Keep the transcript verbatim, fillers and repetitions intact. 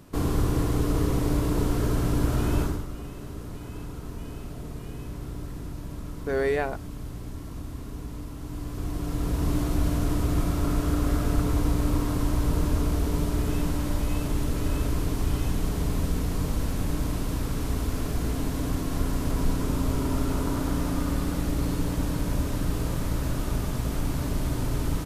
Se veía.